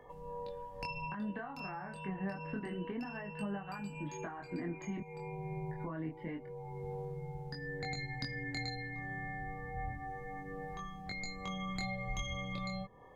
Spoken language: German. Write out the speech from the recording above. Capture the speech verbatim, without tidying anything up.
Andorra gehört zu den generell toleranten Staaten im Thema Sexualität.